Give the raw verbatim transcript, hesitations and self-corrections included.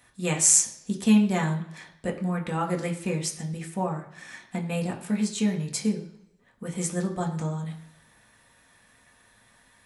Yes, he came down, but more doggedly fierce than before, and made up for his journey too, with his little bundle on him.